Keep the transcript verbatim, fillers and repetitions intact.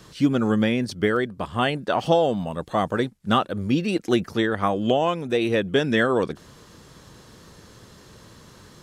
Human remains buried behind a home on a property. Not immediately clear how long they had been there or the